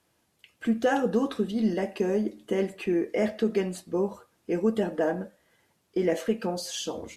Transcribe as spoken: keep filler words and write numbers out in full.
Plus tard, d'autres villes l'accueillent, telles que 's-Hertogenbosch et Rotterdam, et la fréquence change.